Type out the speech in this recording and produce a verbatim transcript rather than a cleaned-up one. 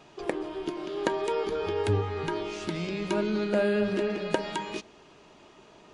Shri Vallabh